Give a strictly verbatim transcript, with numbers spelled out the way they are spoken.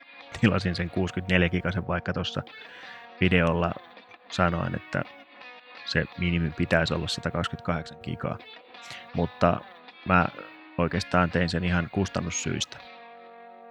tilasin sen kuusikymmentäneljä gigasen, vaikka tuossa videolla sanoin, että se minimi pitäisi olla sata kaksikymmentäkahdeksan gigaa. Mutta mä oikeastaan tein sen ihan kustannussyistä.